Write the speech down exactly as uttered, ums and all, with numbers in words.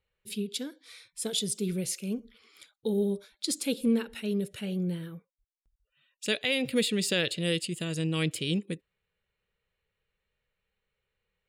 the future, such as de-risking, or just taking that pain of paying now. So Aon commissioned research in early two thousand nineteen with